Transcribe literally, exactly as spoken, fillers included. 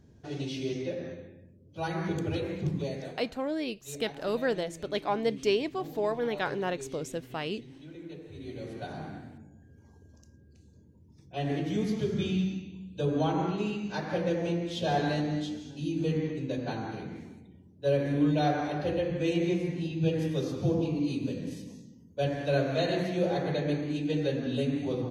initiative, trying to bring together. I totally skipped over this, but like on the day before when they got in that explosive fight, during that period of time, and it used to be the only academic challenge event in the country. There are, you will have attended various events for sporting events, but there are very few academic events that link with